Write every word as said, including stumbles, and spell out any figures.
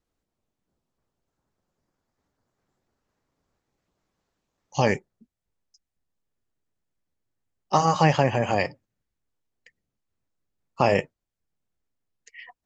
はい。ああ、はいはいはいはい。はい。